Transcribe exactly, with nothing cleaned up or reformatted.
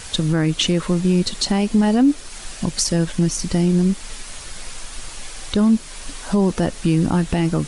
"It's a very cheerful view to take, madam," observed Mister Damon. "Don't hold that view, I beg of